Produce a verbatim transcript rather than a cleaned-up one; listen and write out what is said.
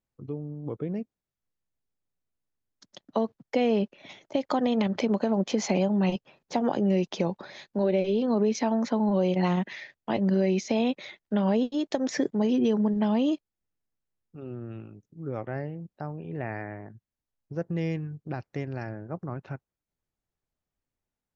Dung buổi picnic. Ok, thế con nên làm thêm một cái vòng chia sẻ không mày? Cho mọi người kiểu ngồi đấy, ngồi bên trong xong rồi là mọi người sẽ nói tâm sự mấy cái điều muốn nói ý. Ừm, cũng được đấy. Tao nghĩ là rất nên đặt tên là góc nói thật.